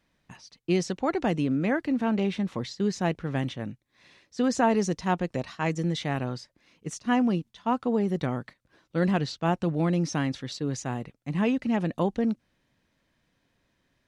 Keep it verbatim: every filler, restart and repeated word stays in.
is supported by the American Foundation for Suicide Prevention. Suicide is a topic that hides in the shadows. It's time we talk away the dark, learn how to spot the warning signs for suicide, and how you can have an open